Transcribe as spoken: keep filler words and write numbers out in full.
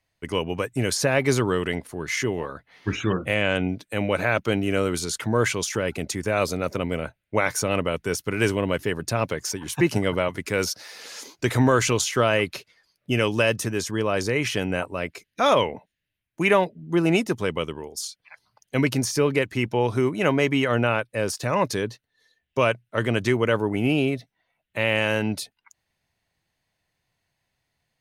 the global, but you know, SAG is eroding for sure. For sure. And and what happened, you know, there was this commercial strike in two thousand. Not that I'm going to wax on about this, but it is one of my favorite topics that you're speaking about, because the commercial strike, you know, led to this realization that like, oh, we don't really need to play by the rules, and we can still get people who, you know, maybe are not as talented, but are going to do whatever we need. And